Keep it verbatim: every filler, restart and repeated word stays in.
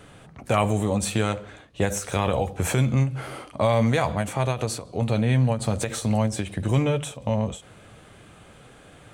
da wo wir uns hier jetzt gerade auch befinden. Ähm, ja, mein Vater hat das Unternehmen neunzehnhundertsechsundneunzig gegründet.